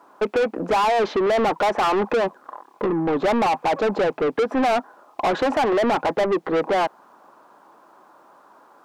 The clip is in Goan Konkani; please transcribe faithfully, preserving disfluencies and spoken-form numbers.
जॅकेट जाय आशिल्लें म्हाका सामकें, पूण म्हज्या मापाचें जॅकेटूच ना अशें सांगलें म्हाका त्या विक्रेत्यान.